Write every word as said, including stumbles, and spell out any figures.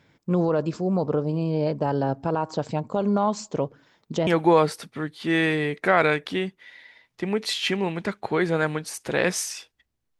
nuvola di fumo provenire dal palazzo a fianco al nostro. Gente... Eu gosto, porque, cara, aqui tem muito estímulo, muita coisa, né? Muito estresse.